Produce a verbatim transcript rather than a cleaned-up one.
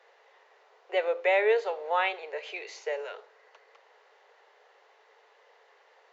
There were barrels of wine in the huge cellar.